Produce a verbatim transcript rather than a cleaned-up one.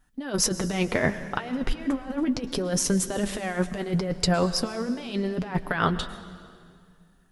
"No," said the banker. "I have appeared rather ridiculous since that affair of Benedetto, so I remain in the background."